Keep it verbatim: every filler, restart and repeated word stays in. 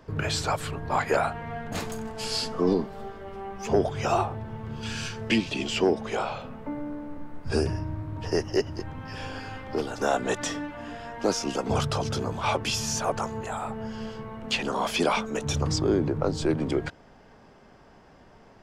Estağfurullah ya. Hı, soğuk ya. Bildiğin soğuk ya. Ulan Ahmet, nasıl da mort oldun ama habis adam ya. Kenafir Ahmet nasıl öyle ben söyleyince...